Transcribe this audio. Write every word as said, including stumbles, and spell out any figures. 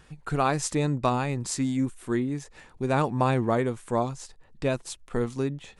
Could I stand by and see you freeze, without my right of frost, death's privilege?